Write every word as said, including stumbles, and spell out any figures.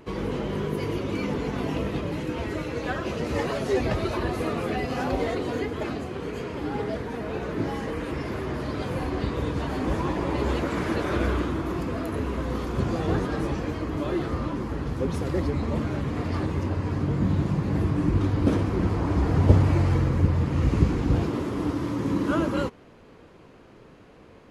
C'est un gars que j'aime pas.